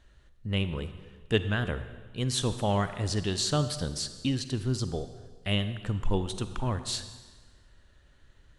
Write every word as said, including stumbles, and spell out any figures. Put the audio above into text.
namely, that matter, insofar as it is substance, is divisible and composed of parts.